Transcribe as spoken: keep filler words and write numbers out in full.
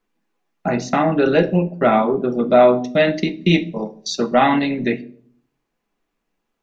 I found a little crowd of about twenty people surrounding the